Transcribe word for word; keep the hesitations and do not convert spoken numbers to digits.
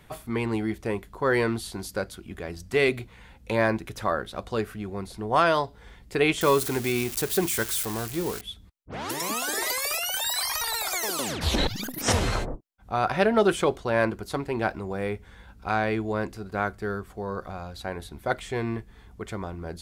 mainly reef tank aquariums, since that's what you guys dig, and guitars. I'll play for you once in a while. Today's show is going to be tips and tricks from our viewers. Uh, I had another show planned, but something got in the way. I went to the doctor for uh, sinus infection, which I'm on meds